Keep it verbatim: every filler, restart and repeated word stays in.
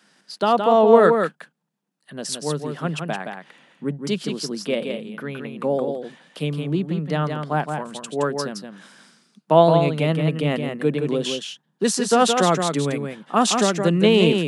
Stop, Stop all work! work. And a swarthy, swarthy hunchback, hunchback, ridiculously gay in green and gold, came, came leaping down, down the platforms towards him, him bawling again and again in good English, "This is Ostrog's doing! Ostrog the knave!